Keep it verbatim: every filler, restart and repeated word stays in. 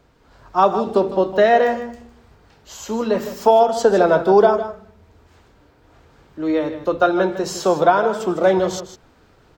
ha avuto potere sulle forze della natura, lui è totalmente sovrano sul regno